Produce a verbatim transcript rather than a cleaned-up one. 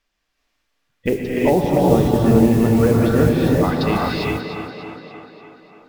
It also represents artists.